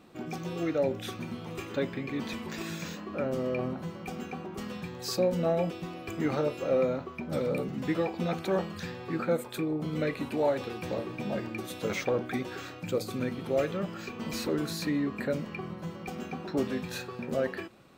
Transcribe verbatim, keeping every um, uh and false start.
without typing it. Uh, so now you have a, a bigger connector. You have to make it wider, but I used a Sharpie just to make it wider. So you see you can put it like